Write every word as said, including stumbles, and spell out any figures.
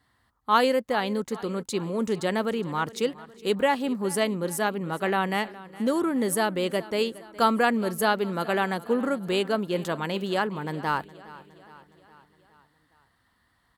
ஆயிரத்து ஐநூற்று தொண்ணூற்றி மூன்று ஜனவரி/மார்ச்சில் இப்ராஹிம் ஹுசைன் மிர்சாவின் மகளான நூர் உன்-நிசா பேகத்தை கம்ரான் மிர்சாவின் மகளான குல்ருக் பேகம் என்ற மனைவியால் மணந்தார்.